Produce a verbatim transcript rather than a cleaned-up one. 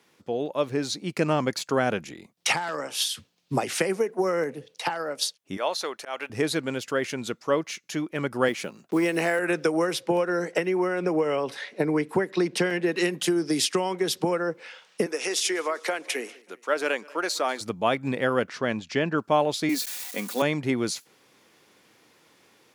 of his economic strategy. Tariffs. My favorite word, tariffs. He also touted his administration's approach to immigration. We inherited the worst border anywhere in the world, and we quickly turned it into the strongest border in the history of our country. The president criticized the Biden-era transgender policies and claimed he was